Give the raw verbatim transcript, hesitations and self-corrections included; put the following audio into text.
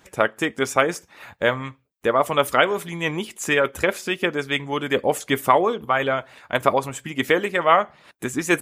Taktik. Das heißt, ähm, der war von der Freiwurflinie nicht sehr treffsicher, deswegen wurde der oft gefoult, weil er einfach aus dem Spiel gefährlicher war. Das ist jetzt